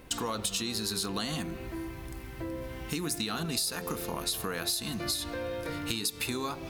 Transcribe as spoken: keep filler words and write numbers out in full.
describes Jesus as a lamb. He was the only sacrifice for our sins. He is pure